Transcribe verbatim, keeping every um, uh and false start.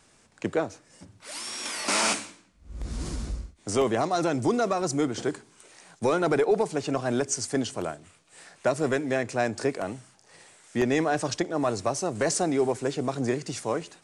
Gib Gas. So, wir haben also ein wunderbares Möbelstück, wollen aber der Oberfläche noch ein letztes Finish verleihen. Dafür wenden wir einen kleinen Trick an. Wir nehmen einfach stinknormales Wasser, wässern die Oberfläche, machen sie richtig feucht